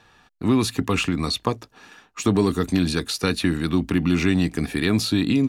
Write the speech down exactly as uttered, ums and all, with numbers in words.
Вылазки пошли на спад, что было как нельзя кстати ввиду приближения конференции и